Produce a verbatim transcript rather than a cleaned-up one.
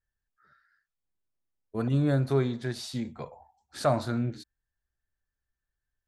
我宁愿做一只细狗，上身